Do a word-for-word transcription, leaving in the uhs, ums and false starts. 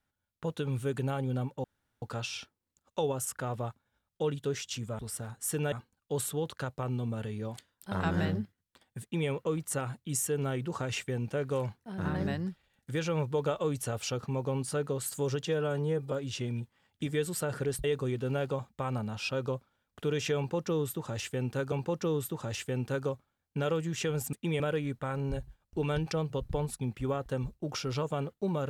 Po tym wygnaniu nam okaż, o łaskawa, o litościwa, Syna, o słodka Panno Maryjo. Amen. W imię Ojca i Syna i Ducha Świętego. Amen. Wierzę w Boga Ojca Wszechmogącego, Stworzyciela nieba i ziemi i w Jezusa Chrystusa, Jego jedynego, Pana naszego, który się począł z Ducha Świętego, począł z Ducha Świętego, narodził się w imię Maryi Panny, umęczon pod Pąckim Piłatem, ukrzyżowan, umarł